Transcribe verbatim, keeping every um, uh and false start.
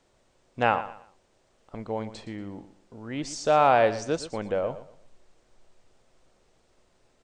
Now, I'm going to resize this window